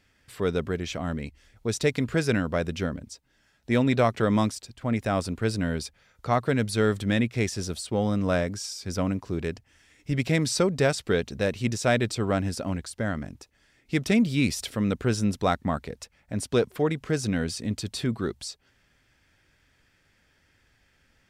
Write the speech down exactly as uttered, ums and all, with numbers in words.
for the British Army, was taken prisoner by the Germans. The only doctor amongst twenty thousand prisoners, Cochrane observed many cases of swollen legs, his own included. He became so desperate that he decided to run his own experiment. He obtained yeast from the prison's black market and split forty prisoners into two groups.